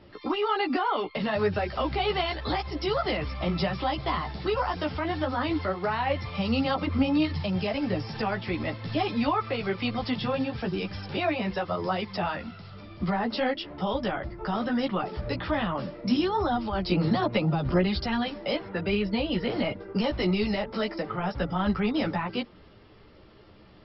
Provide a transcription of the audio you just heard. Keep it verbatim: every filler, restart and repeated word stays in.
we want to go. And I was like, okay then, let's do this. And just like that, we were at the front of the line for rides, hanging out with Minions, and getting the star treatment. Get your favorite people to join you for the experience of a lifetime. Broadchurch, Poldark, Call the Midwife, The Crown. Do you love watching nothing but British telly? It's the bee's knees, isn't it? Get the new Netflix Across the Pond Premium package